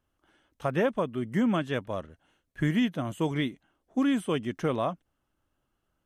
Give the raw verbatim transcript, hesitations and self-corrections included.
타데파도 규마제발 퓨리탄 소그리 후리소기 트라